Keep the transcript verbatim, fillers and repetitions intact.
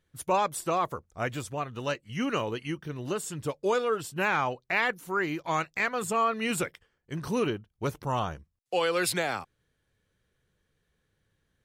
It's Bob Stauffer. I just wanted to let you know that you can listen to Oilers Now ad-free on Amazon Music, included with Prime. Oilers Now.